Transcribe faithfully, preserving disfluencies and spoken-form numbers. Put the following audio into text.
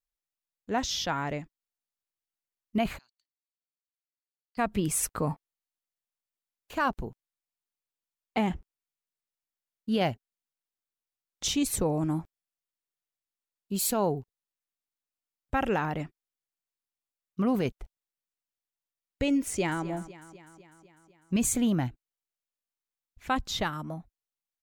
lasciare, nechat, capisco, capo, è, je, ci sono, jsou, parlare, mluvit, pensiamo, myslíme, facciamo,